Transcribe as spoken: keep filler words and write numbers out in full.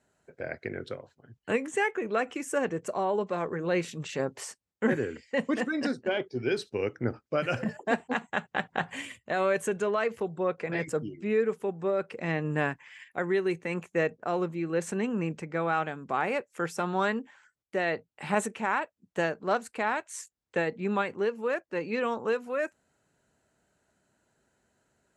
back and it's all fine. Exactly. Like you said, it's all about relationships. It is. Which brings us back to this book. No, but uh... oh, it's a delightful book, and Thank it's a you. beautiful book. And uh, I really think that all of you listening need to go out and buy it for someone that has a cat, that loves cats, that you might live with, that you don't live with.